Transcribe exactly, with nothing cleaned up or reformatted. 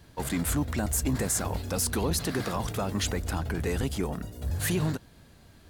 Auf dem Flugplatz in Dessau, das größte Gebrauchtwagenspektakel der Region. vierhundert